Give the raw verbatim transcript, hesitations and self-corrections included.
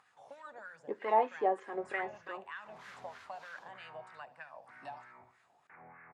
Operar esse aço no presto.